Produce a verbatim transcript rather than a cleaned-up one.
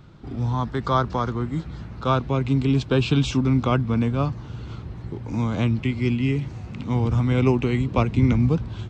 वहाँ पे car park होगी। कार पार्किंग के लिए स्पेशल स्टूडेंट कार्ड बनेगा एंट्री के लिए, और हमें अलॉट होएगी पार्किंग नंबर।